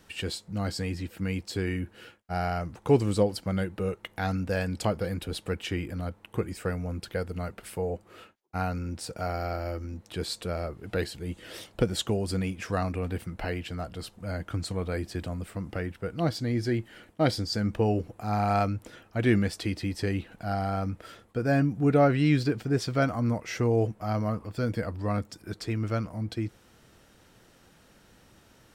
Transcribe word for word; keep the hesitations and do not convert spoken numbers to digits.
It's just nice and easy for me to um, record the results in my notebook and then type that into a spreadsheet, and I'd quickly throw one together the night before and um, just uh, basically put the scores in each round on a different page, and that just uh, consolidated on the front page. But nice and easy, nice and simple. Um, I do miss T T T, um, but then would I have used it for this event? I'm not sure. Um, I, I don't think I've run a, a team event on T T T.